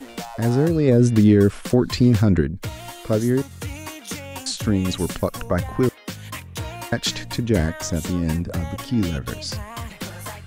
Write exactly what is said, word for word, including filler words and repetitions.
As early as the year fourteen hundred, clavier strings were plucked by quill, attached to jacks at the end of the key levers.